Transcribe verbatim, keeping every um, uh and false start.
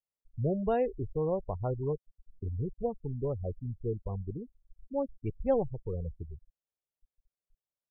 মুম্বাইৰ ওচৰৰ পাহাৰবোৰত এনেকুৱা সুন্দৰ হাইকিং ট্ৰেইল পাম বুলি মই কেতিয়াও আশা কৰা নাছিলোঁ।